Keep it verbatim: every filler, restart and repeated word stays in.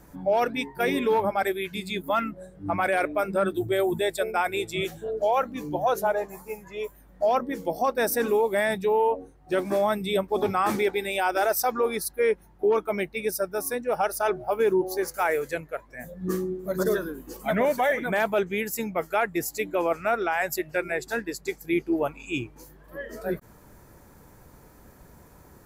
और भी कई लोग, हमारे वीडी जी वन, हमारे अर्पणधर दुबे, उदय चंदानी जी, और भी बहुत सारे, नितिन जी, और भी बहुत ऐसे लोग हैं जो, जगमोहन जी, हमको तो नाम भी अभी नहीं याद आ रहा, सब लोग इसके कोर कमेटी के सदस्य हैं जो हर साल भव्य रूप से इसका आयोजन करते हैं। अनु भाई, मैं Balbir Singh Bagga, district governor, Lions international, district three to one E.